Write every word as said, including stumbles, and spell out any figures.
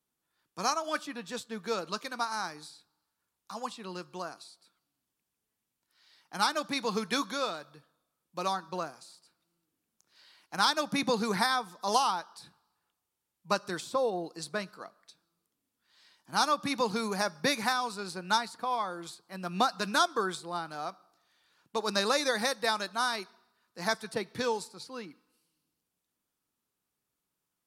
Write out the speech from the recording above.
But I don't want you to just do good. Look into my eyes. I want you to live blessed. And I know people who do good but aren't blessed. And I know people who have a lot but their soul is bankrupt. And I know people who have big houses and nice cars and the, the numbers line up, but when they lay their head down at night, they have to take pills to sleep.